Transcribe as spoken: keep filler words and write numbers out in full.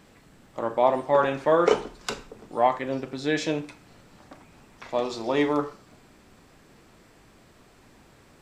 Put our bottom part in first, rock it into position, close the lever,